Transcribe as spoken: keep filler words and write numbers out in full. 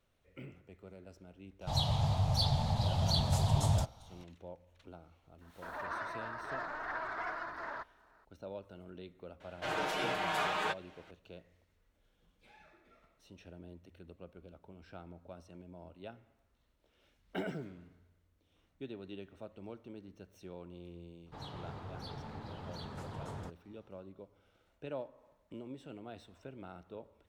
pecorella smarrita, sono un po' là, hanno un po' lo stesso senso. Questa volta non leggo la paragrafo del codico perché sinceramente credo proprio che la conosciamo quasi a memoria. Io devo dire che ho fatto molte meditazioni sull'anima, anche scritto del figlio prodigo, però non mi sono mai soffermato,